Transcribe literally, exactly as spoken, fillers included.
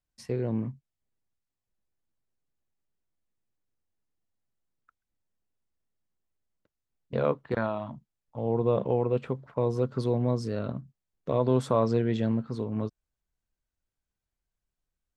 Instagram'ı. Yok ya. Orada orada çok fazla kız olmaz ya. Daha doğrusu Azerbaycanlı kız olmaz.